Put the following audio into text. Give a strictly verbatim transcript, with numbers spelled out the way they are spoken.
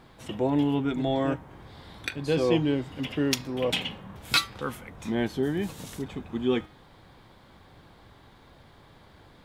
the bone a little bit more. It does so, seem to have improved the look. Perfect. May I serve you? Which would you like?